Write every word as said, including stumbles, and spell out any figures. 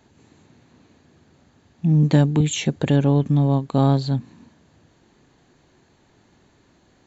добыча природного газа